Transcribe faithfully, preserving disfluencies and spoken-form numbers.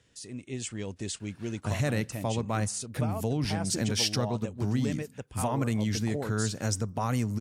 in Israel this week really caught a headache followed by convulsions and a struggle to breathe. Vomiting usually occurs as the body